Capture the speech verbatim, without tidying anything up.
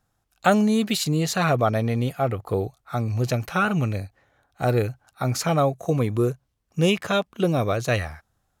आंनि बिसिनि साहा बानायनायनि आदबखौ आं मोजांथार मोनो आरो आं सानाव खमैबो नै काप लोङाबा जाया।